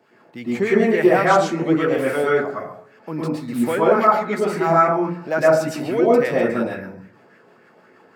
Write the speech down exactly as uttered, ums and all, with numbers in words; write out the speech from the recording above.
Die Könige herrschen über ihre Völker und die Vollmacht über sie haben, lassen sich Wohltäter nennen.